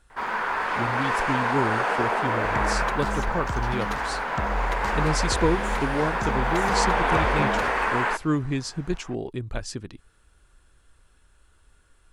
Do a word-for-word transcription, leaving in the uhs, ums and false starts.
when we three were, for a few moments, left apart from the others. And as he spoke, the warmth of a very sympathetic nature broke through his habitual impassivity.